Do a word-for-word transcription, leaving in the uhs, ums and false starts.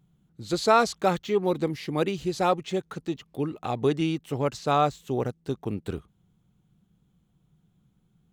زٕساس کاہ چہِ مردم شُمٲری حِسابہٕ چھےٚ خٕطٕچ کُل آبٲدی ژُہأٹھ ساس ژور ہتھ تہٕ کنتٔرہ۔